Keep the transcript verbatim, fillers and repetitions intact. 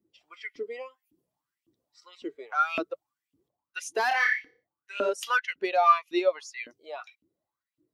What's your torpedo? Slow torpedo. Uh, the, the standard, the slow torpedo of the Overseer. Yeah.